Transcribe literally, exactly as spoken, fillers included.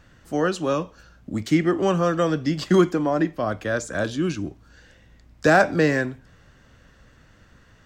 for as well. We keep it one hundred on the D Q with Damani podcast as usual. That man